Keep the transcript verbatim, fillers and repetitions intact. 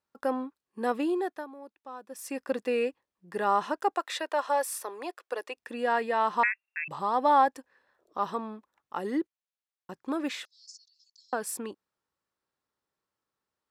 अस्माकं नवीनतमोत्पादस्य कृते ग्राहकपक्षतः सम्यक् प्रतिक्रियायाः अभावात् अहं अल्पम् आत्मविश्वासरहितः अस्मि।